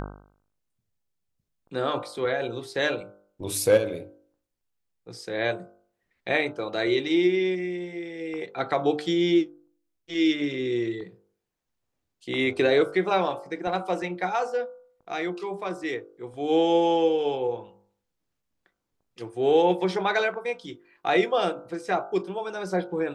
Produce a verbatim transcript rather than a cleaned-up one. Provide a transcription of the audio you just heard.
Não, que Suelen, Lucellen. Lucellen. Lucellen. É, então, daí ele acabou que, que, que, que daí eu fiquei falando, mano, tem que dar nada pra fazer em casa, aí o que eu vou fazer? Eu vou, eu vou, vou chamar a galera pra vir aqui. Aí, mano, falei assim, ah, puta, não vou mandar mensagem pro Renan.